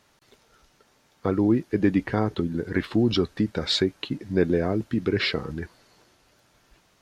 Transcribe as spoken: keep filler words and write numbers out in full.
A lui è dedicato il Rifugio Tita Secchi nelle Alpi bresciane.